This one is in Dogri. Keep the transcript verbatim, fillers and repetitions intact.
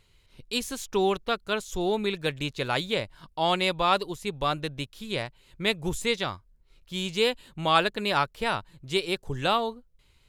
इस स्टोर तक्कर सौ मील गड्डी चलाइयै औने बाद उस्सी बंद दिक्खियै में गुस्से च आं की जे मालक ने आखेआ जे एह् खु'ल्ला होग।